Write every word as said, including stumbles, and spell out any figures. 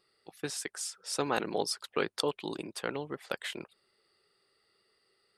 For physics, some animals exploit total internal reflection.